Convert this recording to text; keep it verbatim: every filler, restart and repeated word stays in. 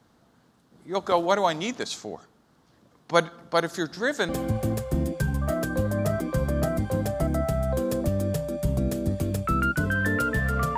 You'll go, what do I need this for? But, but if you're driven...